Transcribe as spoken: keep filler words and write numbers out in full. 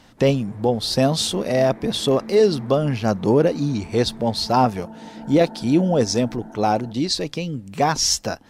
Tem bom senso é a pessoa esbanjadora e irresponsável. E aqui um exemplo claro disso é quem gasta